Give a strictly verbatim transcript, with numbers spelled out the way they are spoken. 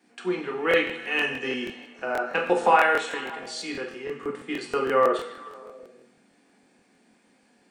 between the rig and the uh, amplifier, so you can see that the input V S W R is